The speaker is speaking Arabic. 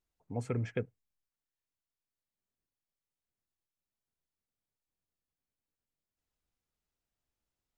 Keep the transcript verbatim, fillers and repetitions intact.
مصر مش كده.